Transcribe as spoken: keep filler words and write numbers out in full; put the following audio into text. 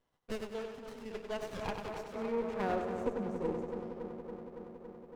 May the Lord continue to bless the acts of external trials and sicknesses.